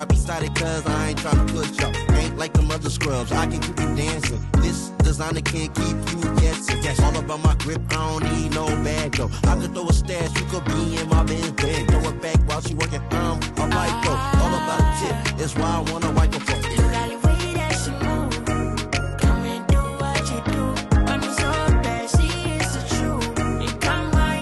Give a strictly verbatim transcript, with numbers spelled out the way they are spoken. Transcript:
I be started cause I ain't tryna push y'all. Ain't like them other scrubs, I can keep you dancing. This designer can't keep you guessing. Yes. All about my grip, I don't need no bag though. I could throw a stash, you could be in my Benz bag. Throw it back while she working, um, a mic though. All about a tip, that's why I wanna wipe her for.